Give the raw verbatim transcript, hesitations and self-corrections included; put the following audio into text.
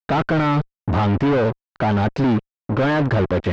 कांकणां भांगतिळो कानांतली गळ्यांत घालपाचें।